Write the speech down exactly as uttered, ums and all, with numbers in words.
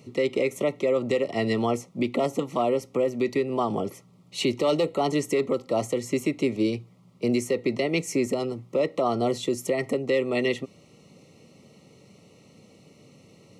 take extra care of their animals because the virus spreads between mammals. She told the country's state broadcaster C C T V, in this epidemic season, pet owners should strengthen their management